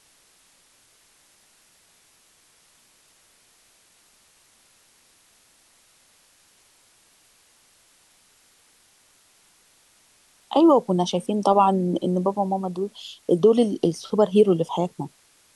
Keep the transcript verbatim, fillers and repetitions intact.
ايوه، وكنا شايفين طبعا ان بابا وماما دول دول ال- السوبر هيرو اللي في حياتنا.